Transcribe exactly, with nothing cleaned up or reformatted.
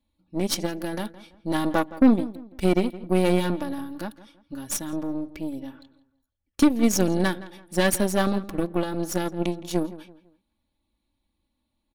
ne kiragala namba kumi Pele gwe yayambalanga ng'asamba omupiira. ttivi zonna zaasazaamu pulogulaamu za bulijjo